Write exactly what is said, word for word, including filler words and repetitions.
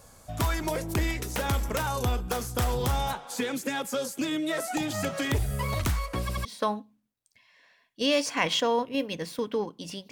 Кой мой ты забрала до стола, всем снятся сны, мне снишься ты。松，爷爷采收玉米的速度已经